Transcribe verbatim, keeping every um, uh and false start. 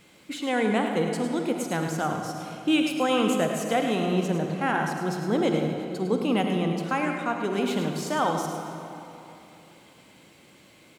method to look at stem cells. He explains that studying these in the past was limited to looking at the entire population of cells